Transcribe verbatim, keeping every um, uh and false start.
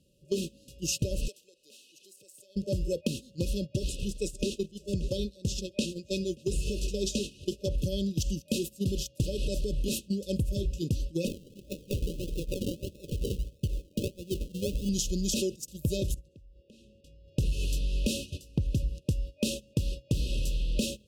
Wind, du schlafst komplett, du stehst fast sein beim Rappen. Nach einem Box fließt das Auto wie beim Wein einchecken. Und deine Wrist-Vergleiche, dicker peinlich. Du stehst hier mit Streit, aber bist nur ein Feigling. Ja, merke nicht, wenn nicht solltest du selbst.